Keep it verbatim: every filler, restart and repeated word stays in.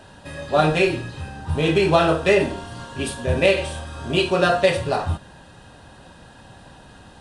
One day, maybe one of them is the next Nikola Tesla.